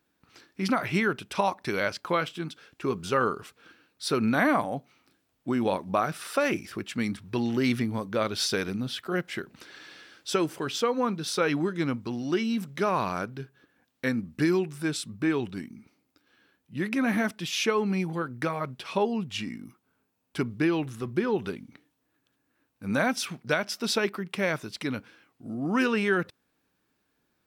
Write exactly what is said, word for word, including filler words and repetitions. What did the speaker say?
He's not here to talk, to ask questions, to observe. So now we walk by faith, which means believing what God has said in the Scripture. So for someone to say, we're going to believe God and build this building, you're going to have to show me where God told you to build the building. And that's that's the sacred calf that's going to really irritate.